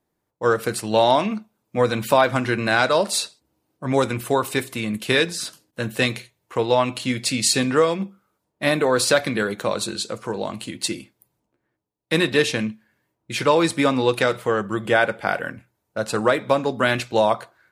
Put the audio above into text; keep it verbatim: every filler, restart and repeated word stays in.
or if it's long, more than five hundred in adults, or more than four hundred fifty in kids, then think prolonged Q T syndrome and or secondary causes of prolonged Q T. In addition, you should always be on the lookout for a Brugada pattern. That's a right bundle branch block